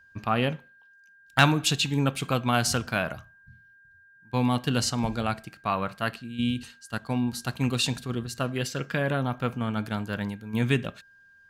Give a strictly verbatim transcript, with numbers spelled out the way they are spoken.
Empire, a mój przeciwnik na przykład ma S L K R a, bo ma tyle samo Galactic Power, tak? I z, taką, z takim gościem, który wystawi S L K R a, na pewno na Grand Arenie bym nie wydał.